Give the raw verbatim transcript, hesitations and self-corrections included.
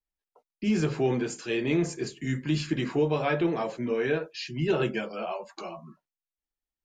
Diese Form des Trainings ist üblich für die Vorbereitung auf neue, schwierigere Aufgaben.